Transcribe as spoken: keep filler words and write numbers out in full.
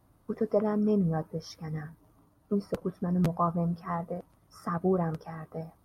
بوتو دلم نمیاد بشکنم. این سکوت منو مقاوم کرده، صبورم کرده.